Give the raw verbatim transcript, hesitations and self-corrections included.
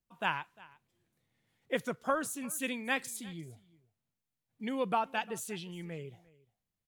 that if the person sitting next to you knew about that decision you made?